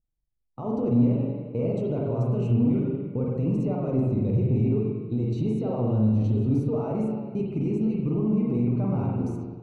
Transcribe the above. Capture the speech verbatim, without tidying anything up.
Autoria: Edio da Costa Júnior, Hortência Aparecida Ribeiro, Letícia Lauana de Jesus Soares e Crisley Bruno Ribeiro Camargos.